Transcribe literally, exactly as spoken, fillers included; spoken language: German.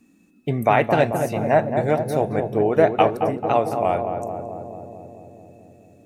Im weiteren Sinne gehört zur Methode auch die Auswahl.